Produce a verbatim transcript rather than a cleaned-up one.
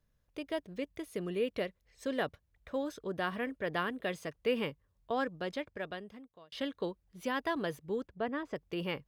व्यक्तिगत वित्त सिमुलेटर सुलभ, ठोस उदाहरण प्रदान कर सकते हैं और बजट प्रबंधन कौशल को ज़्यादा मजबूत बना सकते हैं।